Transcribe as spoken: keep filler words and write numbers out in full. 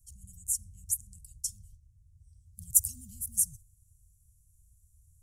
Ich meine Ration Erbsen in der Kantine. Und jetzt komm und hilf mir so.